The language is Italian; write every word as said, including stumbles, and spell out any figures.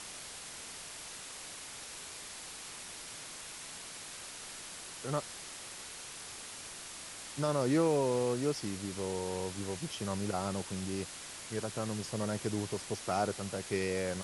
No, no, no, io, io sì, vivo, vivo vicino a Milano, quindi in realtà non mi sono neanche dovuto spostare, tant'è che